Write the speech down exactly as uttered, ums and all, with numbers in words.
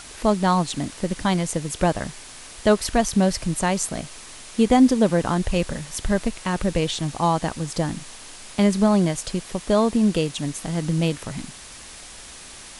full acknowledgment for the kindness of his brother, though expressed most concisely. He then delivered on paper his perfect approbation of all that was done, and his willingness to fulfill the engagements that had been made for him.